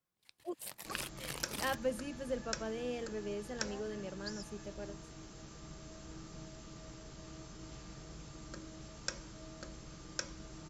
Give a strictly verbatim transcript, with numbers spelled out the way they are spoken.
Ah, pues sí, pues el papá del bebé es el amigo de mi hermano, ¿sí te acuerdas?